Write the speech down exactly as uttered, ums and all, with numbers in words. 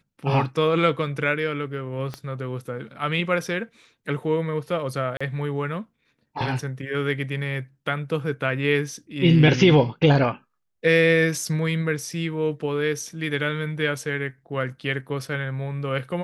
Por Ajá. todo lo contrario a lo que vos no te gusta. A mi parecer, el juego me gusta, o sea, es muy bueno en el Ajá. sentido de que tiene tantos detalles y Inmersivo, claro. es muy inmersivo, podés literalmente hacer cualquier cosa en el mundo. Es como